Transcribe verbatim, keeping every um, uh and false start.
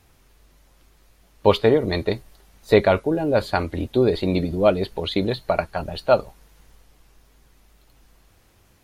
Posteriormente, se calculan las amplitudes individuales posibles para cada estado.